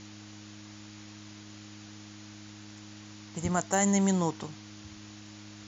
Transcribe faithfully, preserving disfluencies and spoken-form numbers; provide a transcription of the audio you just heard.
перемотай на минуту